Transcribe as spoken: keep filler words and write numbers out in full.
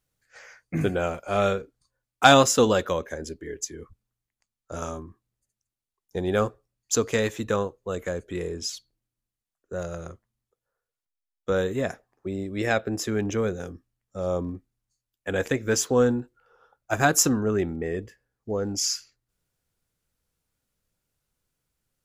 But no, uh, I also like all kinds of beer too. Um, and you know, it's okay if you don't like I P As. Uh, but yeah, we, we happen to enjoy them. Um, and I think this one, I've had some really mid ones.